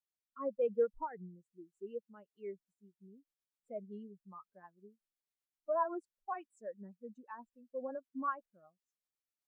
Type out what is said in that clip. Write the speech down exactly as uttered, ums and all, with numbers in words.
"I beg your pardon, Miss Lucy, if my ears deceive me," said he, with mock gravity, "but I was quite certain I heard you asking for one of my curls."